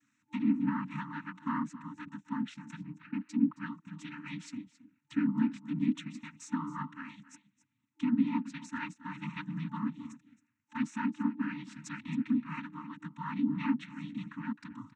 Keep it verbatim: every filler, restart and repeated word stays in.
It is not, however, plausible that the functions of inherited growth and generation, through which the nutritive soul operates, can be exercised by the heavenly bodies, for such operations are incompatible with the body naturally incorruptible.